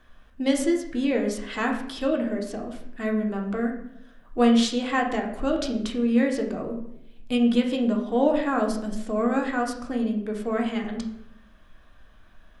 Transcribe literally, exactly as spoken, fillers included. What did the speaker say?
Missus Beers half killed herself, I remember, when she had that quilting two years ago, in giving the whole house a thorough house cleaning beforehand.